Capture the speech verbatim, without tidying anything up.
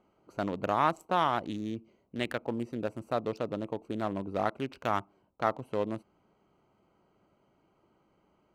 sam odrasta i nekako mislim da sam sad došla do nekog finalnog zaključka kako se odnosi